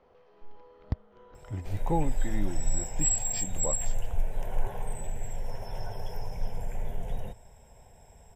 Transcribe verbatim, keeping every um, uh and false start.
Ледниковый период две тысячи двадцать.